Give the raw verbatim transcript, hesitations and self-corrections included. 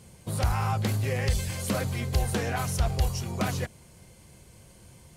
Závidieť, slepý pozerá sa, počúvaš.